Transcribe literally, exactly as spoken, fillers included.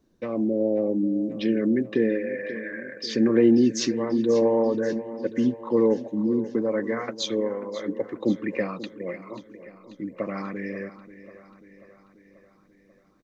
Diciamo, generalmente se non le inizi quando da, da piccolo o comunque da ragazzo è un po' più complicato poi, no? Imparare